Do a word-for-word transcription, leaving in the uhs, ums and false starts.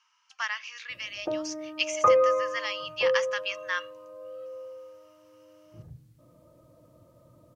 parajes ribereños existentes desde la India hasta Vietnam.